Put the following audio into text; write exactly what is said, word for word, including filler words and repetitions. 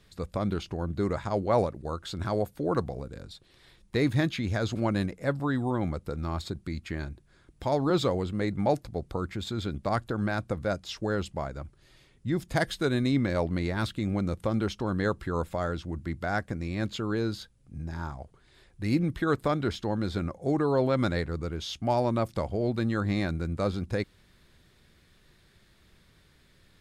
the thunderstorm due to how well it works and how affordable it is. Dave Henchy has one in every room at the Nauset Beach Inn. Paul Rizzo has made multiple purchases, and Doctor Matt the Vet swears by them. You've texted and emailed me asking when the Thunderstorm air purifiers would be back, and the answer is now. The Eden Pure Thunderstorm is an odor eliminator that is small enough to hold in your hand and doesn't take